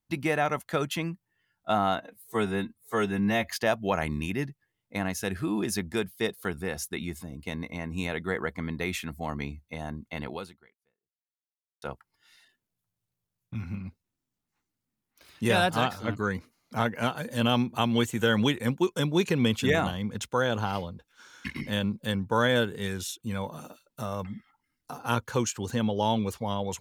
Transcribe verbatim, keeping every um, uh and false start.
to get out of coaching uh, for the for the next step, what I needed. And I said, who is a good fit for this that you think? And and he had a great recommendation for me, and and it was a great fit. So, mm-hmm. yeah, yeah, that's excellent. I agree. I, I, and I'm I'm with you there, and we and we, and we can mention yeah. the name. It's Brad Highland, and and Brad is you know uh, um, I coached with him along with while I was